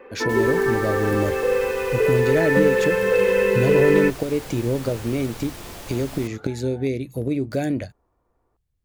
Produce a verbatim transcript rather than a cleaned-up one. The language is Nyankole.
amashomero nibaboomora. Okwongyera ahari ekyo nabaho n'emikoro etiirweho gavumenti ey'okwijuka izooba eri obu Uganda